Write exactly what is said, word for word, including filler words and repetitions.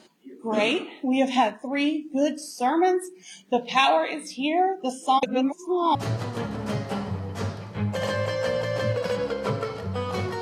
Great. We have had three good sermons. The power is here. The song has been long.